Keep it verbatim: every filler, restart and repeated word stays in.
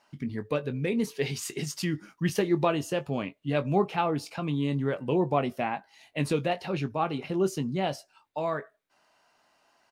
in here, but the maintenance phase is to reset your body set point. You have more calories coming in, you're at lower body fat. And so that tells your body, hey, listen, yes, our